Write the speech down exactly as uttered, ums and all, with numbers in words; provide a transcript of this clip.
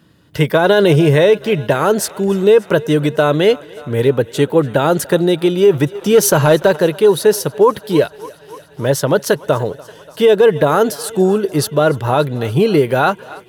ठिकाना नहीं है कि डांस स्कूल ने प्रतियोगिता में मेरे बच्चे को डांस करने के लिए वित्तीय सहायता करके उसे सपोर्ट किया। मैं समझ सकता हूँ कि अगर डांस स्कूल इस बार भाग नहीं लेगा